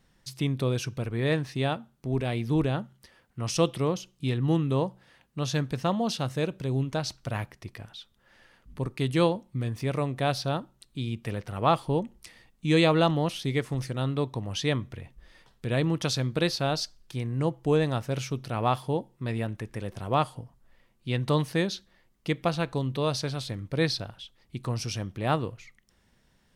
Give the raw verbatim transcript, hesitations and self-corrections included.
instinto de supervivencia pura y dura, nosotros y el mundo nos empezamos a hacer preguntas prácticas. Porque yo me encierro en casa y teletrabajo y Hoy Hablamos sigue funcionando como siempre. Pero hay muchas empresas que no pueden hacer su trabajo mediante teletrabajo. Y entonces, ¿qué pasa con todas esas empresas y con sus empleados?